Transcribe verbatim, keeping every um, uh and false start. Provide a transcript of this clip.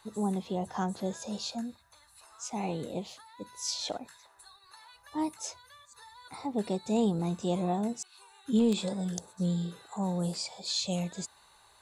one of your conversation. Sorry if it's short. But have a good day, my dear Rose. Usually, we always share the